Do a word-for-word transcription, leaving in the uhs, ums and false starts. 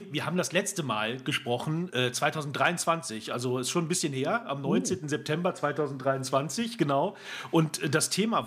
Wir haben das letzte Mal gesprochen, äh, zwanzig dreiundzwanzig, also ist schon ein bisschen her, am neunzehnten September zweitausenddreiundzwanzig, genau. Und äh, das Thema